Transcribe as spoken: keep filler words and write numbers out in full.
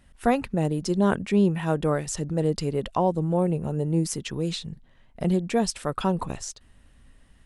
Frank Matty did not dream how Doris had meditated all the morning on the new situation, and had dressed for conquest.